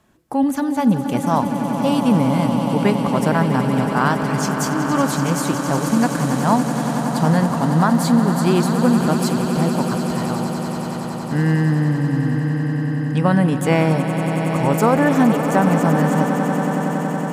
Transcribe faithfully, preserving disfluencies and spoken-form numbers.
꽁삼사님께서 헤이디는 고백 거절한 남녀가 다시 친구로 지낼 수 있다고 생각하나요? 저는 겉만 친구지 속은 그렇지 못할 것 같아요. 음... 이거는 이제 거절을 한 입장에서는 사...